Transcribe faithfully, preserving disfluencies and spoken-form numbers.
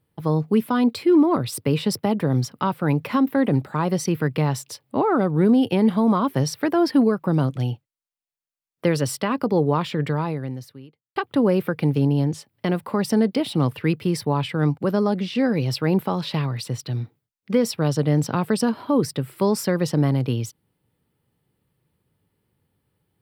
level, we find two more spacious bedrooms offering comfort and privacy for guests, or a roomy in-home office for those who work remotely. There's a stackable washer-dryer in the suite, tucked away for convenience, and of course an additional three-piece washroom with a luxurious rainfall shower system. This residence offers a host of full-service amenities,